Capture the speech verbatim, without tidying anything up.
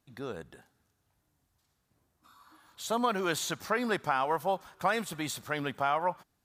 good. Someone who is supremely powerful, claims to be supremely powerful,